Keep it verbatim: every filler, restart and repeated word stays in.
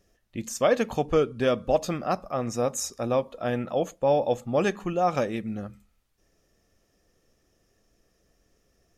Die zweite Gruppe, der Bottom-up-Ansatz, erlaubt einen Aufbau auf molekularer Ebene.